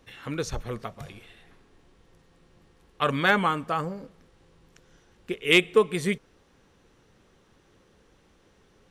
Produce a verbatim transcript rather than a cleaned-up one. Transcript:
हमने सफलता पाई है। और मैं मानता हूँ कि एक तो किसी